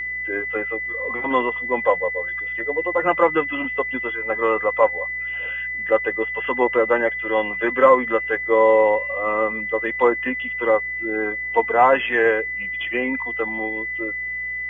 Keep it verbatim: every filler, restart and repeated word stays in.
to jest ogromną zasługą Pawła Pawlikowskiego, bo to tak naprawdę w dużym stopniu też jest nagroda dla Pawła. I dla tego sposobu opowiadania, który on wybrał i dla tego, um, dla tej poetyki, która w obrazie i w dźwięku temu